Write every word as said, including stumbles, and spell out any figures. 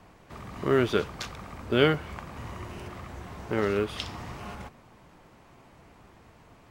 Where is it? There? There it is.